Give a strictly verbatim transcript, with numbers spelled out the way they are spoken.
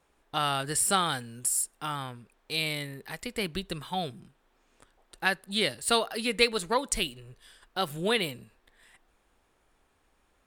Uh, the Suns. Um, and I think they beat them home. I, yeah. So yeah, they was rotating of winning.